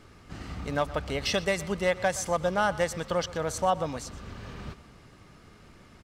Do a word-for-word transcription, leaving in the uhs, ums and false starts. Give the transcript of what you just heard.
І навпаки, якщо десь буде якась слабина, десь ми трошки розслабимось,